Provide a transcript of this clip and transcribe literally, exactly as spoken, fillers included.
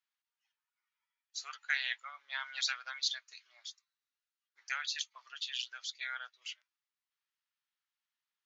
Córka jego miała mnie zawiadomić natychmiast, gdy ojciec powróci z żydowskiego ratusza.